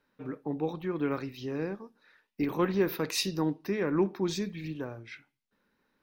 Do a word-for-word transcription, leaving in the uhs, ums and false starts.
En bordure de la rivière et relief accidenté à l'opposé du village.